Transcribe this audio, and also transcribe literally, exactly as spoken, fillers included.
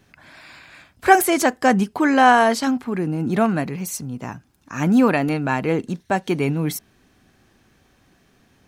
프랑스의 작가 니콜라 샹포르는 이런 말을 했습니다. 아니요라는 말을 입 밖에 내놓을 수